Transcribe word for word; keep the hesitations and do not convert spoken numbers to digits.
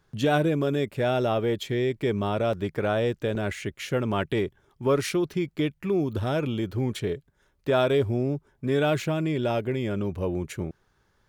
જ્યારે મને ખ્યાલ આવે છે કે મારા દીકરાએ તેના શિક્ષણ માટે વર્ષોથી કેટલું ઉધાર લીધું છે, ત્યારે હું નિરાશાની લાગણી અનુભવું છું.